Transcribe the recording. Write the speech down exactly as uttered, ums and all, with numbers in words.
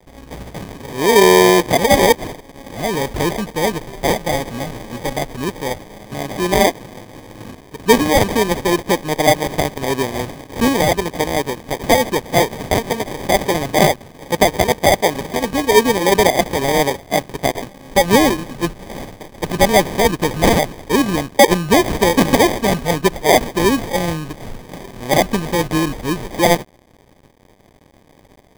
Ooh, hello. Hello, patience there. Just step back now. You go back to neutral. Now, see that? This is what I'm seeing the stage pick make a lot more sense than maybe in two live in the corner as a tell us your approach. It's not so much successful in the back. It's like kind of platform. Just kind of give Adrian a little bit of extra layer of extra second. But really, it's, if you don't like to say, because now, Adrian, in this, in this standpoint, gets off stage and watching the whole dude. Yeah.